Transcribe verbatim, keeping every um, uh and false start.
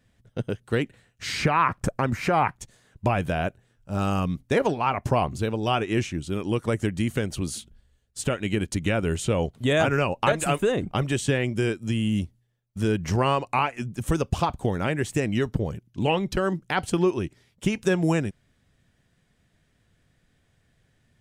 Great. Shocked. I'm shocked by that. Um, they have a lot of problems. They have a lot of issues, and it looked like their defense was starting to get it together. So yeah, I don't know. That's I'm, the I'm, thing. I'm just saying the the the drama I, for the popcorn. I understand your point. Long term, absolutely. Keep them winning.